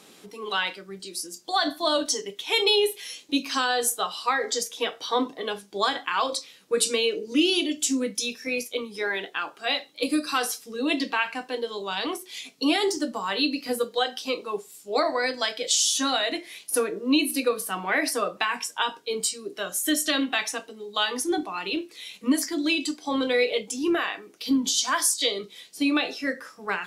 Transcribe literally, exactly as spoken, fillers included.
Something like it reduces blood flow to the kidneys because the heart just can't pump enough blood out, which may lead to a decrease in urine output. It could cause fluid to back up into the lungs and the body because the blood can't go forward like it should, so it needs to go somewhere, so it backs up into the system, backs up in the lungs and the body, and this could lead to pulmonary edema, congestion, so you might hear cracking